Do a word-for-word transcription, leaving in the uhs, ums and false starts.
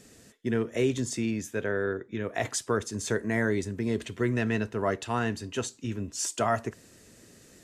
you know, agencies that are, you know, experts in certain areas and being able to bring them in at the right times and just even start the